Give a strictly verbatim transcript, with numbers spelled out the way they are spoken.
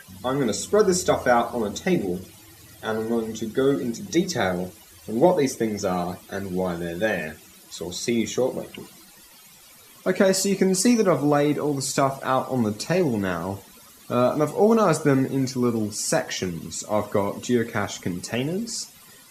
I'm going to spread this stuff out on a table, and I'm going to go into detail on what these things are and why they're there. So I'll see you shortly. Okay, so you can see that I've laid all the stuff out on the table now, uh, and I've organised them into little sections. I've got geocache containers,